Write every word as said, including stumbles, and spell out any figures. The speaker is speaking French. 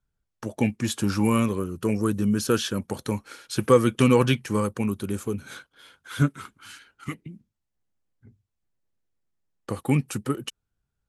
pour qu'on puisse te joindre, euh, t'envoyer des messages, c'est important. C'est pas avec ton ordi que tu vas répondre au téléphone. Par contre, tu peux,